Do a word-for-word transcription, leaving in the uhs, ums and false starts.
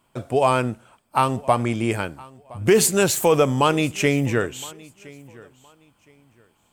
Tagpuan ang pamilihan. Business for the money changers.